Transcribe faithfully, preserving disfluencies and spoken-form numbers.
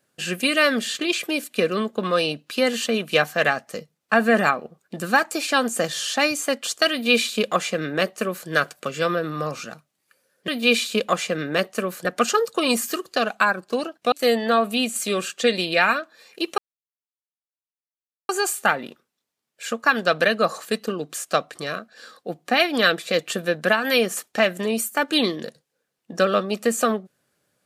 Żwirem szliśmy w kierunku mojej pierwszej via ferraty, Averału, dwa tysiące sześćset czterdzieści osiem metrów nad poziomem morza. czterdzieści osiem metrów. Na początku instruktor Artur, potem nowicjusz, czyli ja, i pozostali. Szukam dobrego chwytu lub stopnia, upewniam się, czy wybrany jest pewny i stabilny. Dolomity są